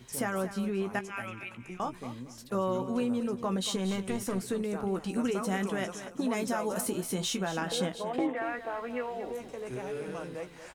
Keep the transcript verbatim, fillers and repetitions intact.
ဆရာတော်ကြီးတွေတိုင်တိုင်နော်ဟိုဥဝေးမြင့်တို့ကော်မရှင်နဲ့တွဲဆုံဆွေးနွေးဖို့ဒီဥပဒေချမ်းအတွက်ညှိနှိုင်းကြဖို့အစီအစဉ်ရှိပါလားရှင်